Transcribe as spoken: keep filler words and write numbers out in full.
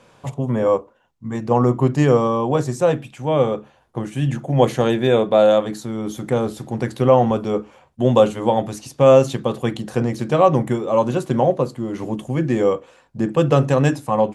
je trouve, mais, euh, mais dans le côté, euh, ouais, c'est ça. Et puis, tu vois, euh, comme je te dis, du coup, moi, je suis arrivé euh, bah, avec ce, ce, cas, ce contexte-là en mode, euh, bon, bah, je vais voir un peu ce qui se passe, je sais pas trop avec qui traîner, et cetera. Donc, euh, alors, déjà, c'était marrant parce que je retrouvais des, euh, des potes d'internet, enfin, alors,